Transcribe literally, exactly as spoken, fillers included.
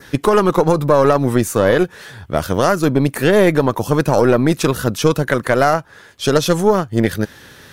מכל המקומות בעולם ובישראל, והחברה הזו היא במקרה גם הכוכבת העולמית של חדשות הכלכלה של השבוע. היא נכנסת